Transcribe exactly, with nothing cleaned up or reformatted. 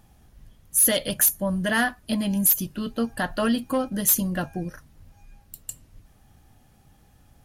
Se expondrá en el Instituto Católico de Singapur.